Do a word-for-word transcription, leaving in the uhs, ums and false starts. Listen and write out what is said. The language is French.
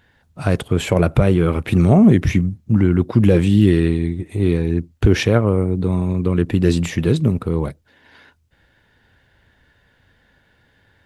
à être sur la paille rapidement. Et puis, le, le coût de la vie est, est peu cher dans, dans les pays d'Asie du Sud-Est. Donc, euh, ouais.